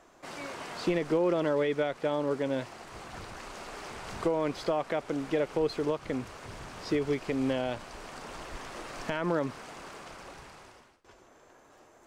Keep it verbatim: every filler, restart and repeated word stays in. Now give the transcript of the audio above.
Seen a goat on our way back down. We're gonna go and stalk up and get a closer look and see if we can uh, hammer him.